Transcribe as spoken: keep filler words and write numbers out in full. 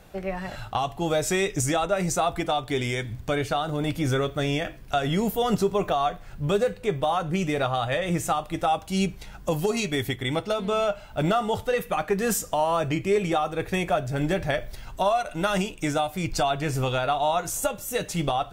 आपको वैसे ज्यादा हिसाब किताब के लिए परेशान होने की जरूरत नहीं है। यूफोन सुपर कार्ड बजट के बाद भी दे रहा है हिसाब किताब की वही बेफिक्री, मतलब ना मुख्तलिफ पैकेजेस और डिटेल याद रखने का झंझट है और ना ही इजाफी चार्जेस वगैरह। और सबसे अच्छी बात